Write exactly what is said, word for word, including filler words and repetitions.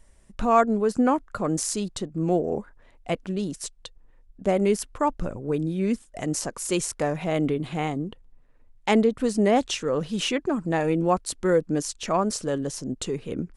Pardon was not conceded more, at least, than is proper when youth and success go hand in hand, and it was natural he should not know in what spirit Miss Chancellor listened to him,